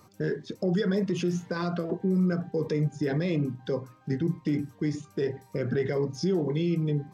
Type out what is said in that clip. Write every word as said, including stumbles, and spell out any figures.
Eh, ovviamente c'è stato un potenziamento di tutte queste eh, precauzioni in,